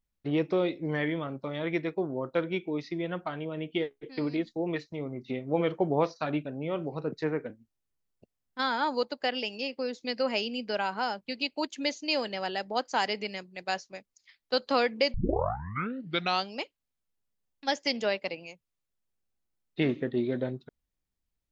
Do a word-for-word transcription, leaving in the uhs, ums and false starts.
ये तो मैं भी मानता हूँ यार कि देखो वाटर की कोई सी भी है ना, पानी वानी की हम्म। एक्टिविटीज वो मिस नहीं होनी चाहिए, वो मेरे को बहुत सारी करनी है और बहुत अच्छे से करनी हाँ वो तो कर लेंगे, कोई उसमें तो है ही नहीं दोराहा, क्योंकि कुछ मिस नहीं होने वाला है, बहुत सारे दिन है अपने पास में। तो थर्ड डे दिनांग में मस्त एंजॉय करेंगे। है। ठीक है ठीक है, डन।